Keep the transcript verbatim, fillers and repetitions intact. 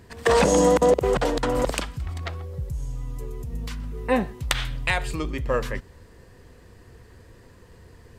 Mm, absolutely perfect.